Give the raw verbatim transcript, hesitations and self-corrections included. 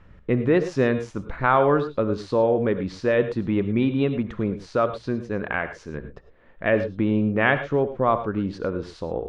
In this sense, the powers of the soul may be said to be a medium between substance and accident, as being natural properties of the soul.